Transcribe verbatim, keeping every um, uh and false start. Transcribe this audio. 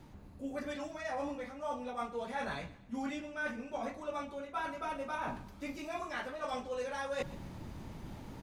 กูก็จะไปรู้ไหมว่ามึงไปข้างนอกมึงระวังตัวแค่ไหนอยู่ดีมึงมาถึงมึงบอกให้กูระวังตัวในบ้านในบ้านในบ้านจริงๆแล้วมึงอาจจะไม่ระวังตัวเลยก็ได้เว้ย